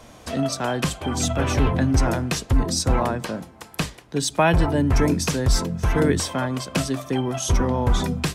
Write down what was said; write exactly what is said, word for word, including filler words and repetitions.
insides with special enzymes in its saliva. The spider then drinks this through its fangs as if they were straws.